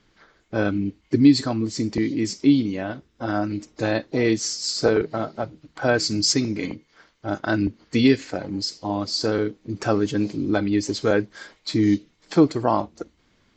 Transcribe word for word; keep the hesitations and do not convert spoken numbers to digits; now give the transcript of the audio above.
Um, the music I'm listening to is Enya, and there is so uh, a person singing, uh, and the earphones are so intelligent. Let me use this word to filter out